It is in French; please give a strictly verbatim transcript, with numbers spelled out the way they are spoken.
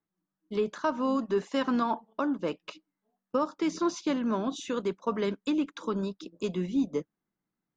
Les travaux de Fernand Olweck portent essentiellement sur des problèmes électroniques et de vide.